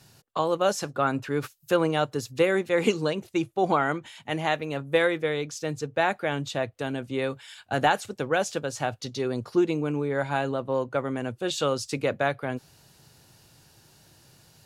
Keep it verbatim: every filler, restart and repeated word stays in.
all of us have gone through filling out this very, very lengthy form and having a very, very extensive background check done of you. Uh, that's what the rest of us have to do, including when we are high-level government officials, to get background.